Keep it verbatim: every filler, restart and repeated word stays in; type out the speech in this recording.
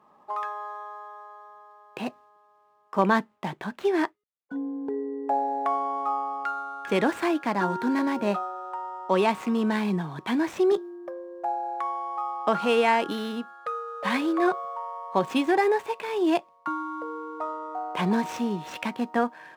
で、困ったときは、ゼロさいから大人までお休み前のお楽しみ。お部屋いっぱいの星空の世界へ。楽しい仕掛けと